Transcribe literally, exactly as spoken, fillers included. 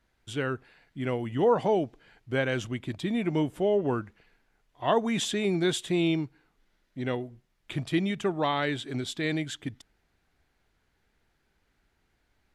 Is there, you know, your hope that as we continue to move forward, are we seeing this team, you know, continue to rise in the standings?